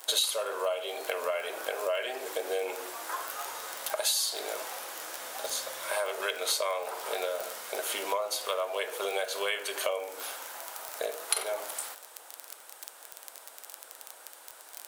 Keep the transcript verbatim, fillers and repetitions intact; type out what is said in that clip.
just started writing and writing and writing, and then I, you know, that's, I haven't written a song in a in a few months, but I'm waiting for the next wave to come. And, you know.